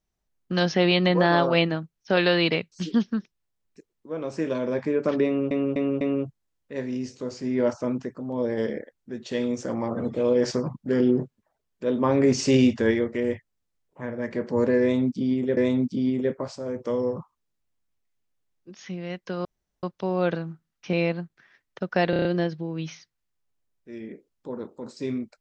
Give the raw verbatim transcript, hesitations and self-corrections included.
No se viene nada Bueno, bueno, solo diré. sí, bueno, sí, la verdad que yo también he visto así bastante como de, de Chainsaw Man y todo eso, del, del manga y sí, te digo que la verdad que pobre Denji, le, Denji le pasa de todo. Sí, de todo por querer tocar unas boobies. Sí, por, por Sim